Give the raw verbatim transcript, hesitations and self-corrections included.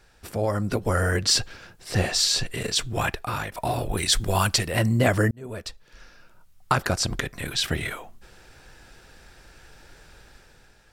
form the words, "This is what I've always wanted and never knew it." I've got some good news for you.